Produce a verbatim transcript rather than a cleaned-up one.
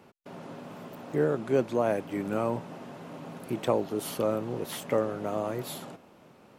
"You're a good lad, you know," he told his son with stern eyes.